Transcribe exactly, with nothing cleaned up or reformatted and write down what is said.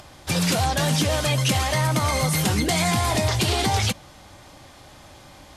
この夢からもう覚めないで